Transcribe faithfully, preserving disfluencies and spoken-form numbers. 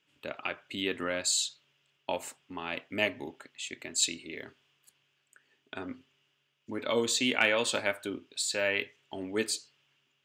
the I P address of my MacBook, as you can see here. Um, with O S C, I also have to say on which